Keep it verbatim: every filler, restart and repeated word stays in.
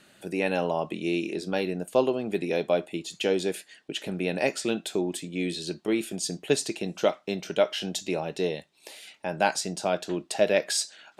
for the N L R B E is made in the following video by Peter Joseph, which can be an excellent tool to use as a brief and simplistic intro introduction to the idea. And that's entitled TEDx